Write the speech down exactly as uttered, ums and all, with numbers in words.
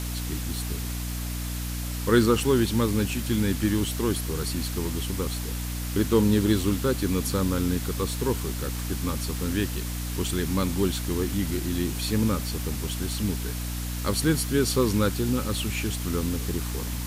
истории. Произошло весьма значительное переустройство российского государства, притом не в результате национальной катастрофы, как в пятнадцатом веке после монгольского ига или в семнадцатом после смуты, а вследствие сознательно осуществленных реформ.